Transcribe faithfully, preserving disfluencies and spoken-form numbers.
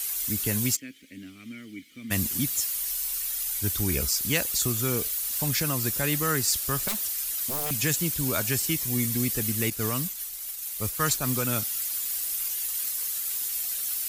we can reset and a hammer will come and hit the two wheels. Yeah, so the function of the caliper is perfect. We just need to adjust it. We'll do it a bit later on. But first I'm gonna